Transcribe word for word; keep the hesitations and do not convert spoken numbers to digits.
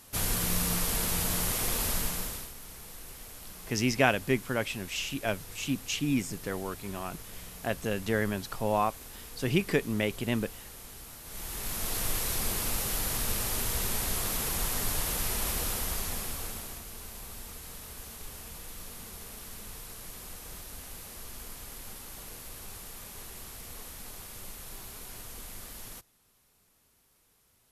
Because he's got a big production of, she of sheep cheese that they're working on at the Dairymen's Co-op. So he couldn't make it in, but